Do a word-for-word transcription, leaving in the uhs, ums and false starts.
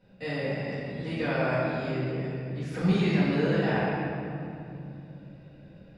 øh, ligger i, øh, i familie dernede, er